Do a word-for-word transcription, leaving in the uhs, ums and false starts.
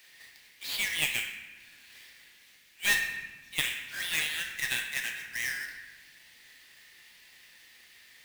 Here you go. When, you know, early on in a, in a career,